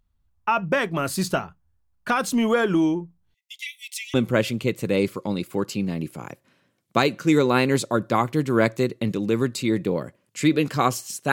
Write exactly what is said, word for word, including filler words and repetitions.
Abeg, my sister, catch me well, oh. Impression kit today for only fourteen ninety-five. Bite Clear aligners are doctor-directed and delivered to your door. Treatment costs